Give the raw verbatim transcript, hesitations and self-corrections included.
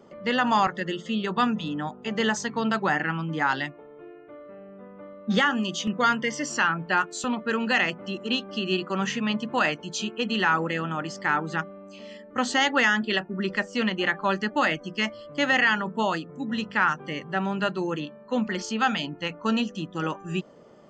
della morte del figlio bambino e della Seconda Guerra Mondiale. Gli anni cinquanta e sessanta sono per Ungaretti ricchi di riconoscimenti poetici e di lauree honoris causa. Prosegue anche la pubblicazione di raccolte poetiche che verranno poi pubblicate da Mondadori complessivamente con il titolo Vi.